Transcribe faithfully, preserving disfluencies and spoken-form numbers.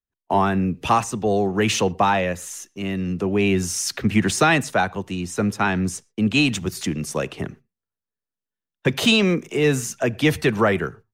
on possible racial bias in the ways computer science faculty sometimes engage with students like him. Hakeem is a gifted writer